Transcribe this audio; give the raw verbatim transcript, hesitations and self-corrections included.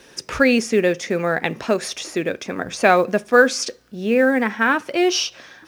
pre-pseudotumor and post-pseudotumor. So the first year and a half-ish,